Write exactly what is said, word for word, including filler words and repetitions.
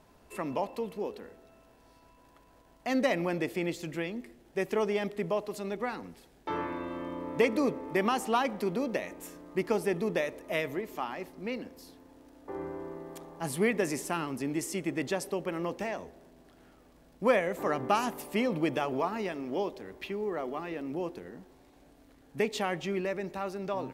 from bottled water. And then when they finish to drink, they throw the empty bottles on the ground. They do, they must like to do that, because they do that every five minutes. As weird as it sounds, in this city, they just opened an hotel, where for a bath filled with Hawaiian water, pure Hawaiian water, they charge you eleven thousand dollars.